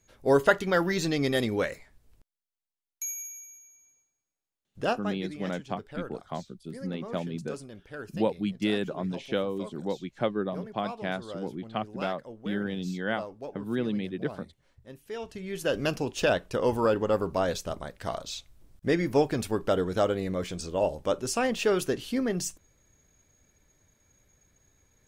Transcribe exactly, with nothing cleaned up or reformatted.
or affecting my reasoning in any way. That for me is when I've talked to people at conferences and they tell me that what we did on the shows or what we covered on the podcast or what we've talked about year in and year out have really made a difference. And fail to use that mental check to override whatever bias that might cause. Maybe Vulcans work better without any emotions at all, but the science shows that humans